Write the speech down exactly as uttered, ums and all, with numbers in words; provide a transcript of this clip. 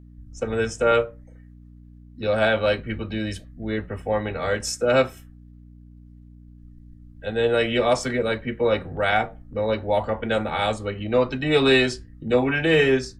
some of this stuff, you'll have like people do these weird performing arts stuff, and then like you also get like people like rap. They'll like walk up and down the aisles like, you know what the deal is, you know what it is,